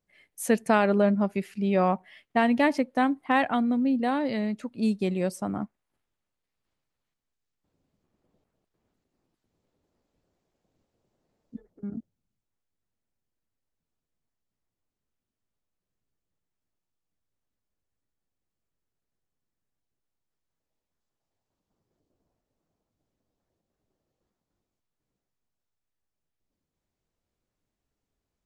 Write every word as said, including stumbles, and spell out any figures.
Sırt ağrıların hafifliyor. Yani gerçekten her anlamıyla e, çok iyi geliyor sana. Hı.